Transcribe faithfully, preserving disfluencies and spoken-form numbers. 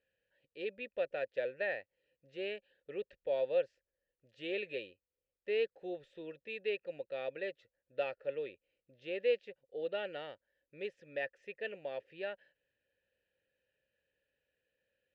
एह् बी पता चलदा ऐ जे रुथ पॉवर्स जेल गेई ते खूबसूरती दे इक मकाबले च दाखल होई जेह्दे च ओह्दा नांऽ मिस मैक्सिकन माफिया